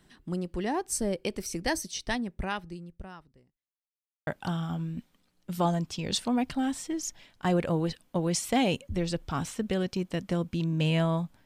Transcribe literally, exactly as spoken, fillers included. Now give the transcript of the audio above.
Манипуляция – это всегда сочетание правды и неправды. Um, volunteers for my classes, I would always always say there's a possibility that there'll be male